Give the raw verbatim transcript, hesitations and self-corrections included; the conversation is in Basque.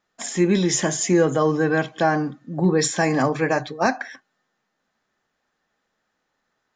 Zibilizazio daude bertan gu bezain aurreratuak?